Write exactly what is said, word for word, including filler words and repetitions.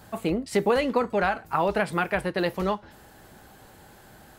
se pueda incorporar a otras marcas de teléfono